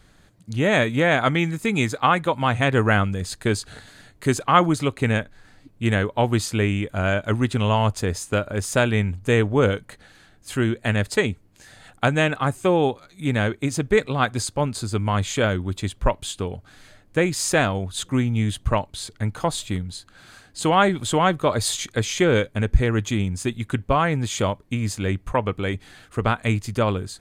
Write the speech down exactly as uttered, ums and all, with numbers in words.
Yeah, yeah. I mean, the thing is, I got my head around this because because I was looking at, you know, obviously uh, original artists that are selling their work through N F T. And then I thought, you know, it's a bit like the sponsors of my show, which is Prop Store. They sell screen use props and costumes. So I so I've got a, sh- a shirt and a pair of jeans that you could buy in the shop easily, probably for about eighty dollars.